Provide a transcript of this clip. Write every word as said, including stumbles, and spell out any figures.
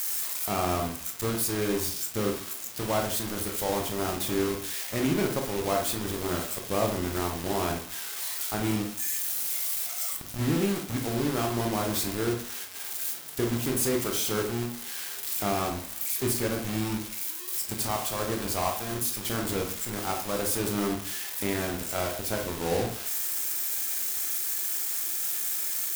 um, versus the the wide receivers that fall into round two, and even a couple of wide receivers that went above him in round one. I mean, really, the only round one wide receiver that we can say for certain um, is going to be the top target in his offense in terms of, you know, athleticism and uh, the type of role.